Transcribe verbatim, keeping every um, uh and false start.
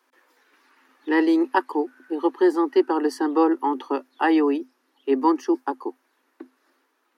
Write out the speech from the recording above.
La ligne Akko est représentée par le symbole entre Aioi et Bonshu Akko.